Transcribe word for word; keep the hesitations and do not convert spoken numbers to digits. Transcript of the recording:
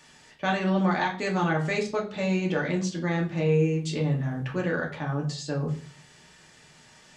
Trying to get a little more active on our Facebook page, our Instagram page, and our Twitter account. So